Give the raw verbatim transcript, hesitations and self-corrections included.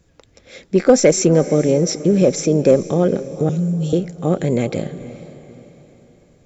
Because as Singaporeans, you have seen them all one way or another.